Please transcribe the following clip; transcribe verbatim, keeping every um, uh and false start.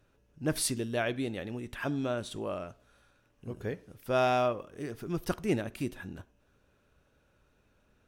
نفسي للاعبين يعني يتحمس و اوكي فمفتقدينه اكيد حنا.